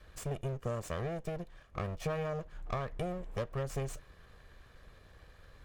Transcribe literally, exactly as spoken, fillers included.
incarcerated, on trial, or in the process